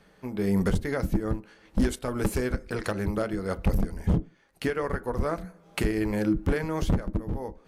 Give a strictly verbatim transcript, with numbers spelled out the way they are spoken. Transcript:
de investigación y establecer el calendario de actuaciones. Quiero recordar que en el Pleno se aprobó